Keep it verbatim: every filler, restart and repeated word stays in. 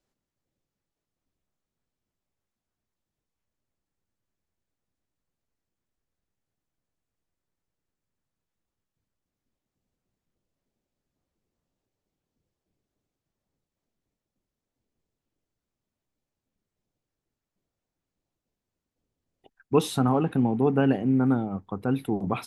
بص، انا هقول لك الموضوع ده لان انا قتلته بحث